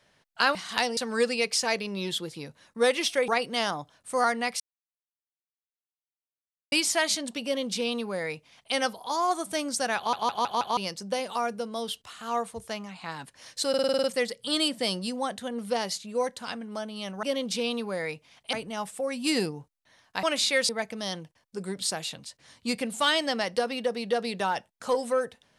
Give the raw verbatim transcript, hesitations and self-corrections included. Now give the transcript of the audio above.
I have some really exciting news with you. Register right now for our next. These sessions begin in January, and of all the things that I audience, they are the most powerful thing I have. So if there's anything you want to invest your time and money in, begin in January. And right now for you, I want to share and recommend the group sessions. You can find them at w w w dot covert